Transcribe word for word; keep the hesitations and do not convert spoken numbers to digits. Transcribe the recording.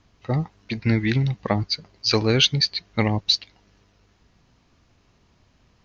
К. Підневільна праця, залежність, рабство